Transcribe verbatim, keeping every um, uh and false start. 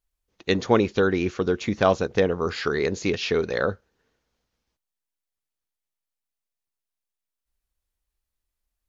in twenty thirty for their two thousandth anniversary and see a show there.